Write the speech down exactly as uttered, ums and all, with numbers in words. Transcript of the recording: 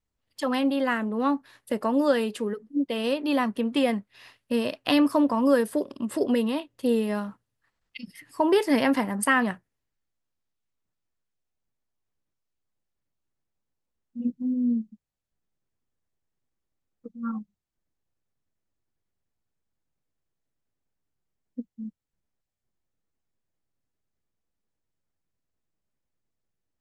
Chồng em đi làm đúng không? Phải có người chủ lực kinh tế đi làm kiếm tiền. Thì em không có người phụ phụ mình ấy thì ờ, không biết thì em phải làm sao nhỉ? Ừm, wow.